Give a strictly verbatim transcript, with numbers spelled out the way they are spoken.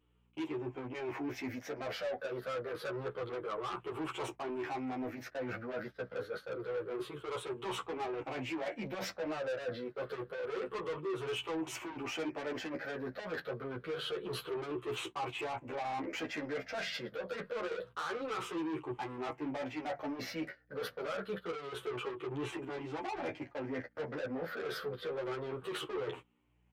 i kiedy pełniłem funkcję wicemarszałka i ta agencja mnie podlegała, to wówczas pani Hanna Nowicka już była wiceprezesem tej agencji, która sobie doskonale radziła i doskonale radzi do tej pory. Podobnie zresztą z funduszem poręczeń kredytowych. To były pierwsze instrumenty wsparcia dla przedsiębiorczości. Do tej pory ani na sejmiku, ani na tym bardziej na Komisji Gospodarki, której jestem członkiem, nie sygnalizowano jakichkolwiek problemów z funkcjonowaniem tych spółek.